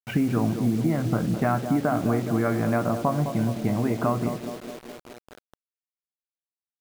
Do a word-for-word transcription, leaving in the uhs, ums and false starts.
是一种以面粉加鸡蛋为主要原料的方形甜味糕点。